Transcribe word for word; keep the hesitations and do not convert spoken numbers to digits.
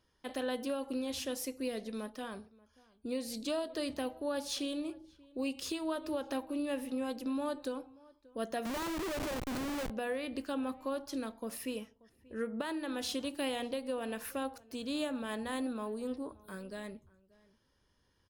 inatarajiwa kunyesha siku ya Jumatano. Nyuzi joto itakuwa chini. Wiki watu watakunywa vinywaji moto, watavaa nguo baridi kama koti na kofia. Rubani na mashirika ya ndege wanafaa kutilia maanani mawingu angani.